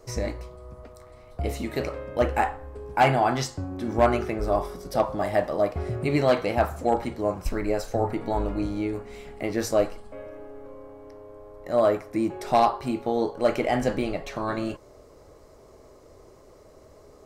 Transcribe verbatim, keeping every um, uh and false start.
Sick. If you could, like, I, I know I'm just running things off the top of my head, but like maybe like they have four people on the three D S, four people on the Wii U, and it just like, like the top people, like it ends up being a tourney.